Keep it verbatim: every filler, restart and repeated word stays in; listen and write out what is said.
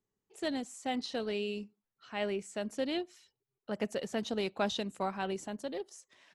It's an essentially highly sensitive, like it's essentially a question for highly sensitives.